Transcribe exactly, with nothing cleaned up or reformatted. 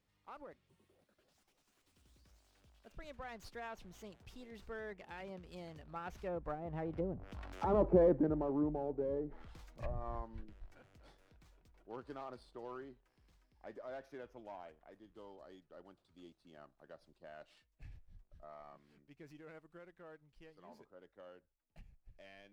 Onward. Let's bring in Brian Strauss from Saint Petersburg. I am in Moscow. Brian, how you doing? I'm okay. I've been in my room all day, um, working on a story. I, I actually, that's a lie. I did go. I, I went to the A T M. I got some cash. Um, because you don't have a credit card and can't use it. I don't have a credit card, and